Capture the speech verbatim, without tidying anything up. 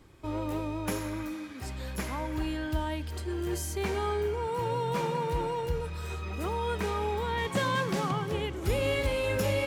How we like to sing along, though the words are wrong, it really,